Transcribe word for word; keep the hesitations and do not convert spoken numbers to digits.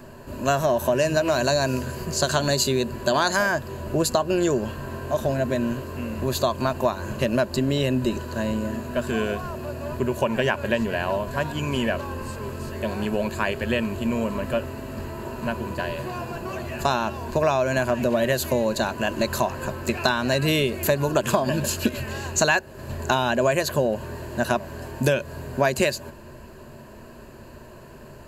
เราขอขอเล่นสักหน่อยแล้วกันสักครั้งในชีวิตแต่ว่าถ้าวูดสต็อกยังอยู่ก็คงจะเป็นวูดสต็อกมากกว่าเห็นแบบจิมมี่เฮนดริกอะไรเงี้ยก็คือทุกคนก็อยากไปเล่นอยู่แล้วถ้ายิ่งมีแบบอย่างมีวงไทยไปเล่นที่นู่นมันก็น่าภูมิใจฝากพวกเราด้วยนะครับ The Whitest Crow จาก Red Record ครับติดตามได้ที่ เฟซบุ๊ก ดอท คอม สแลช The Whitest Crow นะครับ The Whitest